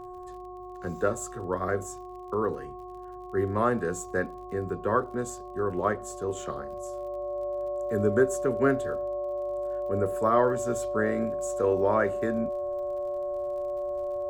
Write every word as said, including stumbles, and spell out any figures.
and dusk arrives early, remind us that in the darkness your light still shines. In the midst of winter, when the flowers of spring still lie hidden